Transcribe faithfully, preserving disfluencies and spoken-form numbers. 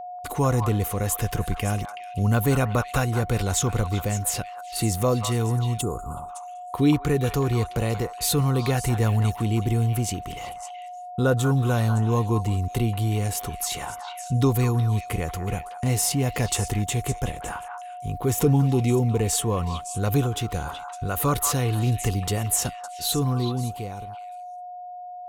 Nel cuore delle foreste tropicali, una vera battaglia per la sopravvivenza si svolge ogni giorno. Qui predatori e prede sono legati da un equilibrio invisibile. La giungla è un luogo di intrighi e astuzia, dove ogni creatura è sia cacciatrice che preda. In questo mondo di ombre e suoni, la velocità, la forza e l'intelligenza sono le uniche armi.